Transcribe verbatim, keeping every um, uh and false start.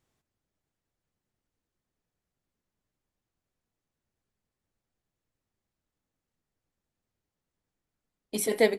E você teve